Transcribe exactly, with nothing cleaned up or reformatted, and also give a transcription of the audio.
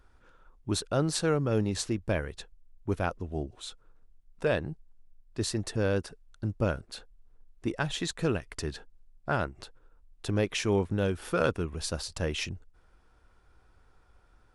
was unceremoniously buried without the walls, then disinterred and burnt, the ashes collected, and, to make sure of no further resuscitation,